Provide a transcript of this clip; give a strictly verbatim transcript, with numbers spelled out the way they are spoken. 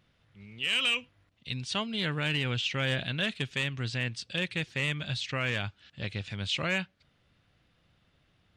Yellow. Insomnia Radio Australia and Erk F M presents Erk F M Australia. Erk F M Australia.